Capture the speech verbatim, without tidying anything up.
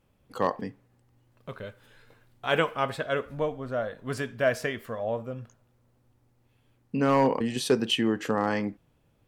caught me. Okay. I don't, obviously, I don't, what was I, was it, did I say it for all of them? No, you just said that you were trying